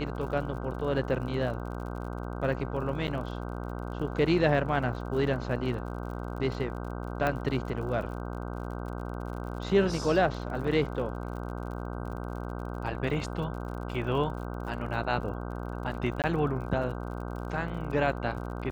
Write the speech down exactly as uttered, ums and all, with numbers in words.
ir tocando por toda la eternidad, para que por lo menos sus queridas hermanas pudieran salir de ese tan triste lugar. Sir Nicolás, al ver esto, al ver esto quedó anonadado ante tal voluntad tan grata que